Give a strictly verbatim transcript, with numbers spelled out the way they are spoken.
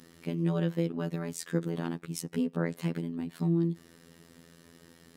a note of it, whether I scribble it on a piece of paper or I type it in my phone.